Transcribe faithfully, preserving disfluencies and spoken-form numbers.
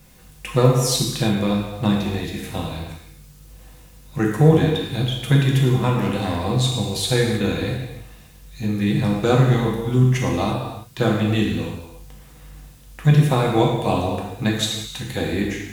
twelfth September nineteen eighty-five. Recorded at twenty-two hundred hours on the same day in the Albergo Lucciola, Terminillo. twenty-five watt bulb next to cage,